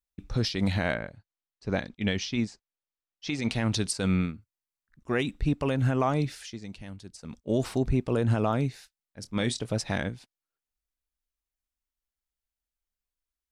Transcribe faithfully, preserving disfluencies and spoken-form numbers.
pushing her to that. You know, she's she's encountered some great people in her life. She's encountered some awful people in her life, as most of us have.